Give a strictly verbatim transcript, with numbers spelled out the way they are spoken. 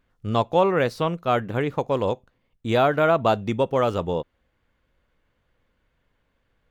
নকল ৰেচন কাৰ্ডধাৰীসকলক ইয়াৰ দ্বাৰা বাদ দিব পৰা যাব।